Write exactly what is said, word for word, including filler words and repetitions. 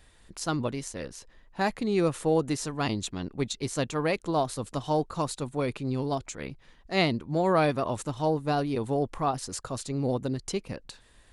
Somebody says, how can you afford this arrangement, which is a direct loss of the whole cost of working your lottery, and, moreover, of the whole value of all prices costing more than a ticket?